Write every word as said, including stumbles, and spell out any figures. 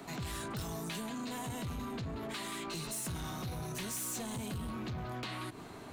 call your name, it's all the same.